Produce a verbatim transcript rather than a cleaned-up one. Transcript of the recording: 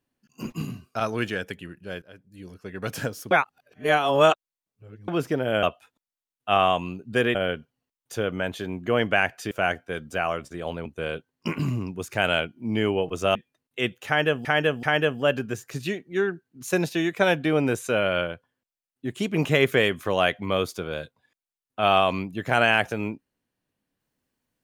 uh, Luigi, I think you I, I, you look like you're about to have some. Well, yeah, well, I was gonna um that it, uh, to mention going back to the fact that Zallard's the only one that was kind of knew what was up. It kind of, kind of, kind of led to this because you, you're Sinister. You're kind of doing this. Uh, you're keeping kayfabe for like most of it. Um, you're kind of acting